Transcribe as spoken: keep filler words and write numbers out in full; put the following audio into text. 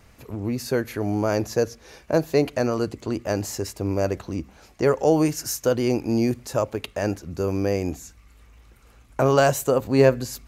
research your mindsets and think analytically and systematically. They're always studying new topic and domains. And last up, we have the